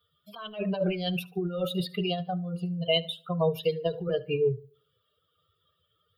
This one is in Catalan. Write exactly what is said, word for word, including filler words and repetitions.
L'ànec de brillants colors és criat a molts indrets com a ocell decoratiu.